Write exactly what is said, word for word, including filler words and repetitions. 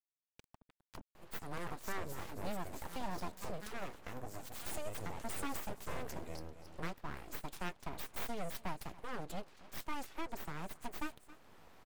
Another format of music feels at any time suits the precisely content. Likewise, the tractor's sealed spray technology sprays herbicides to